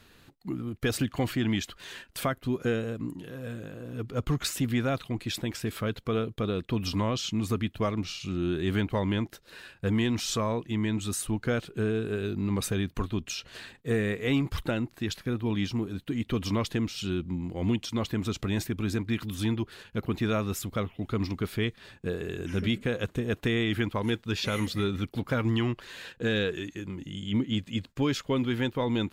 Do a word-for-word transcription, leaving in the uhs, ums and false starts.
peço-lhe que confirme isto. De facto, a, a, a progressividade com que isto tem que ser feito para, para todos nós nos habituarmos, eventualmente, a menos sal e menos açúcar uh, numa série de produtos. Uh, é importante este gradualismo, e todos nós temos, ou muitos de nós temos a experiência, por exemplo, de ir reduzindo a quantidade de açúcar que colocamos no café, uh, na bica, até, até eventualmente deixarmos de, de colocar nenhum. Uh, e, e depois, quando eventualmente